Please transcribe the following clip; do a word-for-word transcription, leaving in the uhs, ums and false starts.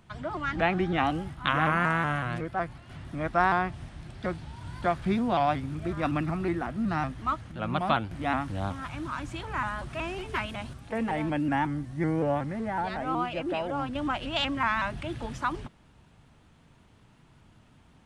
Đang đi nhận. À, người ta người ta cho cho phiếu rồi, bây giờ mình không đi lãnh nè, mất là mất, mất phần. Dạ. Dạ. À, em hỏi xíu là cái này này. Cái này mình làm vừa nữa nha. Dạ này rồi, em hiểu rồi, nhưng mà ý em là cái cuộc sống